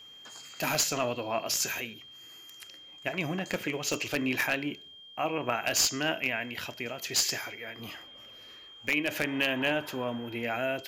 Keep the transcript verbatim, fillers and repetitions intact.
تحسن وضعها الصحي. يعني هناك في الوسط الفني الحالي أربع أسماء يعني خطيرات في السحر، يعني بين فنانات ومذيعات